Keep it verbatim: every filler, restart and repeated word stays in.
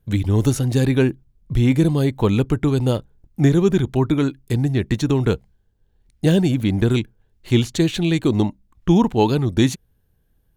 വിനോദസഞ്ചാരികൾ ഭീകരമായി കൊല്ലപ്പെട്ടുവെന്ന നിരവധി റിപ്പോട്ടുകൾ എന്നെ ഞെട്ടിച്ചതോണ്ട് ഞാൻ ഈ വിൻ്ററിൽ ഹിൽ സ്റ്റേഷനിലേക്കൊന്നും ടൂർ പോകാൻ ഉദ്ദേശി